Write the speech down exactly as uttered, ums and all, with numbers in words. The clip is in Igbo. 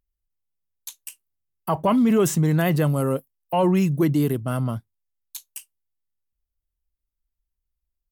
Akwa mmiri osimiri Niger nwere ọrụ igwe dị ịrịba ama.